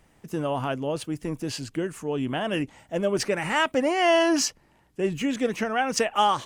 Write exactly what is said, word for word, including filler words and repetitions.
the Noahide laws. We think this is good for all humanity. And then what's going to happen is the Jews are going to turn around and say, ah,